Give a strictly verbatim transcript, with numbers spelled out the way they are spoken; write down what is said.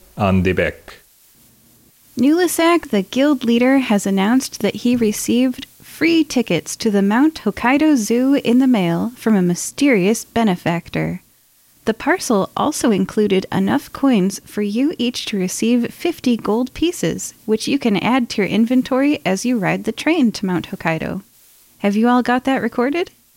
on the back. Nulisak, the guild leader, has announced that he received free tickets to the Mount Hokkaido Zoo in the mail from a mysterious benefactor. The parcel also included enough coins for you each to receive fifty gold pieces, which you can add to your inventory as you ride the train to Mount Hokkaido. Have you all got that recorded?